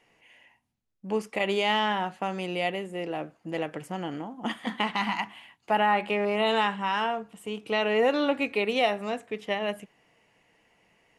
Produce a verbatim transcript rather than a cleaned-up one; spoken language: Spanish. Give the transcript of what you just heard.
Buscaría familiares de la, de la persona, ¿no? Para que vieran, ajá, pues sí, claro, era lo que querías, ¿no? Escuchar así.